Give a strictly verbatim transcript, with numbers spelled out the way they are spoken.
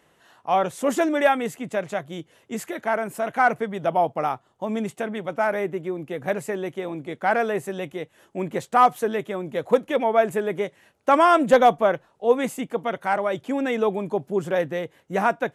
और social media में इसकी चर्चा की। इसके कारण सरकार पे भी दबाव पड़ा। होम मिनिस्टर भी बता रहे थे कि उनके घर से लेके, उनके कार्यालय से लेके, उनके स्टाफ से लेके, उनके खुद के मोबाइल से लेके तमाम जगह पर ओवैसी के पर कार्रवाई क्यों नहीं, लोग उनको पूछ रहे थे। यहाँ तक